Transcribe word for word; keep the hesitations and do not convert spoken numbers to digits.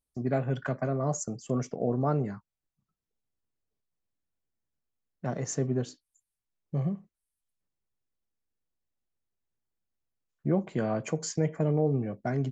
Birer hırka falan alsın. Sonuçta orman ya. Ya esebilir. Hı hı. Yok ya, çok sinek falan olmuyor. Ben